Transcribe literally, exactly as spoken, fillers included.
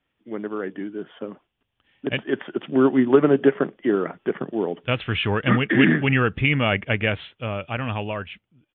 whenever I do this. So it's and, it's, it's we're, we live in a different era, different world. That's for sure. And when, when, when you're at Pima, I, I guess uh, I don't know how large